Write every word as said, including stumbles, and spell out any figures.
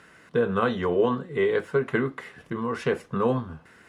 Denne ljåen er for kruk, du må skifte den om.